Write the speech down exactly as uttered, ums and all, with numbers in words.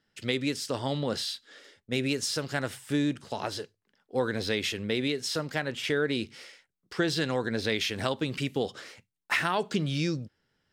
Maybe it's the homeless. Maybe it's some kind of food closet organization. Maybe it's some kind of charity prison organization helping people. How can you